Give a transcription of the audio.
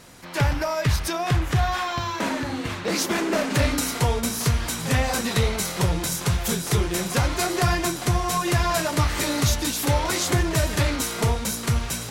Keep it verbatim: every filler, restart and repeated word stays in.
Dein Leuchtturm sein. Ich bin der Dingsbums, der die Dingsbums. Füllst du den Sand an deinem Po, ja, dann mach ich dich froh. Ich bin der Dingsbums,